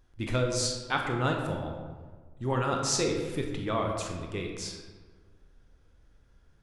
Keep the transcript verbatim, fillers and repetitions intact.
Because after nightfall, you are not safe fifty yards from the gates.